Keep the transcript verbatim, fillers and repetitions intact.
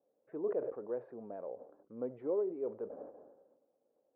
If you look at progressive metal, majority of the